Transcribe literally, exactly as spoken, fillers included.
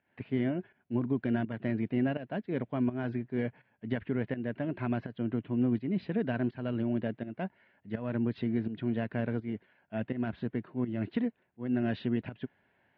Tking, Murgu number ten the dinner attach, Quamazi Japture and the Tang, Tamasa to Tumnugini, Shire, Daram Salalung that Tanta, Jawar Muchigis, Chunjaka, Temapsipiku, young chili, when I should be tapped.